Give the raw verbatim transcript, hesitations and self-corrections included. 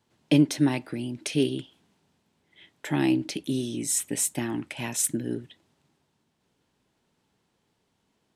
into my green tea, trying to ease this downcast mood.